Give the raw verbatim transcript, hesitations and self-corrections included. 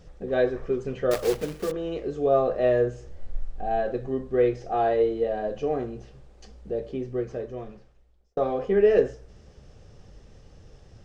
the guys at Clifton Char opened for me, as well as uh, the group breaks I uh, joined, the Keys breaks I joined. So here it is.